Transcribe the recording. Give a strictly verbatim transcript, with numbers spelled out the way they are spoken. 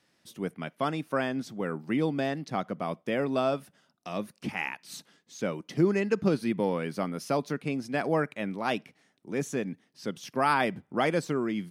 with my funny friends where real men talk about their love of cats. So tune into Pussy Boys on the Seltzer Kings Network and like, listen, subscribe, write us a review.